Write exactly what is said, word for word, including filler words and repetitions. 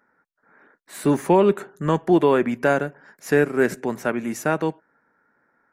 Suffolk no pudo evitar ser responsabilizado